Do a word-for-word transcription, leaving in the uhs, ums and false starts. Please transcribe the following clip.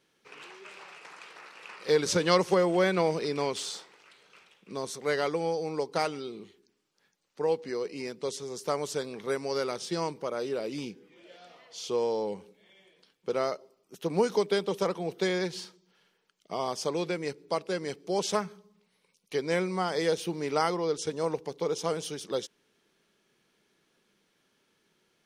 El Señor fue bueno y nos, nos regaló un local propio, y entonces estamos en remodelación para ir ahí. So, pero estoy muy contento de estar con ustedes. Uh, salud de mi parte de mi esposa, que Nelma, ella es un milagro del Señor. Los pastores saben su, la